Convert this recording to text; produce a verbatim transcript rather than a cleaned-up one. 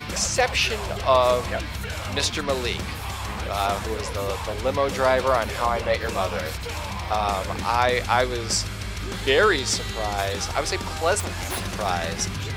exception of yep. Mister Malik, uh, who was the, the limo driver on How I Met Your Mother. Um, I, I was very surprised, I would say pleasantly surprised,